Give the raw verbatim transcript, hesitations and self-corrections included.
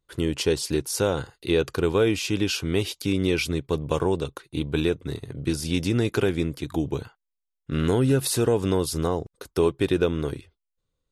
верхнюю часть лица и открывающий лишь мягкий нежный подбородок и бледные, без единой кровинки губы. Но я все равно знал, кто передо мной.